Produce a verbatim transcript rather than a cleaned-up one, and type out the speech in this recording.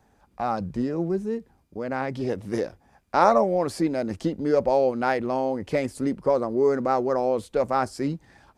I'll deal with it when I get there. I don't want to see nothing to keep me up all night long and can't sleep because I'm worried about what all the stuff I see.